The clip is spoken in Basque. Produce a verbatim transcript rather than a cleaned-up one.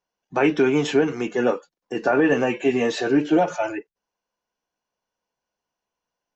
Bahitu egin zuen Mikelot, eta bere nahikerien zerbitzura jarri.